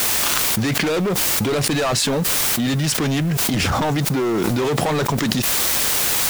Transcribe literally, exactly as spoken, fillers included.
des clubs, de la fédération. Il est disponible, il a envie de, de reprendre la compétition.